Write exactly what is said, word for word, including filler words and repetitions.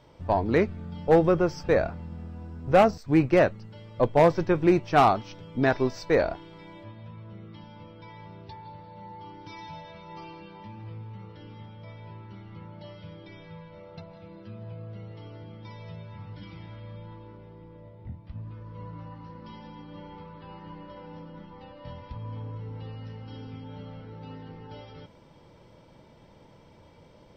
Formally, over the sphere. Thus, we get a positively charged metal sphere.